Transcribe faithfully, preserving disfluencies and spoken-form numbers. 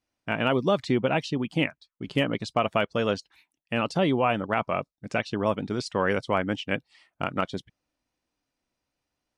Uh, and I would love to, but actually we can't. We can't make a Spotify playlist. And I'll tell you why in the wrap-up. It's actually relevant to this story. That's why I mention it, uh, not just